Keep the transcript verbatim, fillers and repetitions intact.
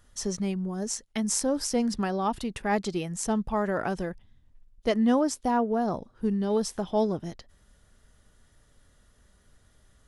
his name was, and so sings my lofty tragedy in some part or other, that knowest thou well, who knowest the whole of it.